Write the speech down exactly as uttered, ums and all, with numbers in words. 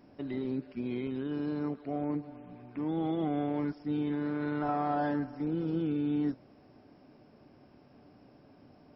الملك القدوس العزيز